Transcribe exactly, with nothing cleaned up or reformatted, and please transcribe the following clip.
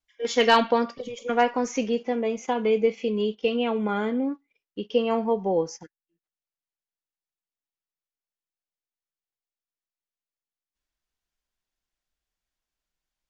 Vai chegar um ponto que a gente não vai conseguir também saber definir quem é humano e quem é um robô, sabe?